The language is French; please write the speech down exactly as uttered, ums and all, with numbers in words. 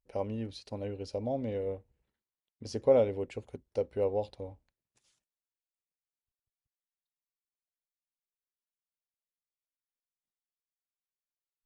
permis ou si t'en as eu récemment, mais, euh, mais c'est quoi là les voitures que t'as pu avoir toi?